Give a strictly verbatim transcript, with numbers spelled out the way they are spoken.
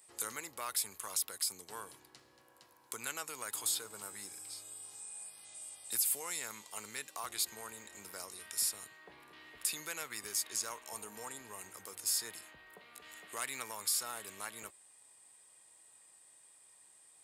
There are many boxing prospects in the world, but none other like Jose Benavidez. It's four A M on a mid-August morning in the Valley of the Sun. Team Benavidez is out on their morning run above the city, riding alongside and lighting up